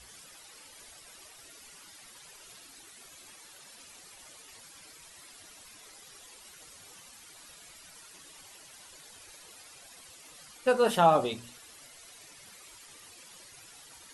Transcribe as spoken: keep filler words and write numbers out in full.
এটা তো স্বাভাবিক।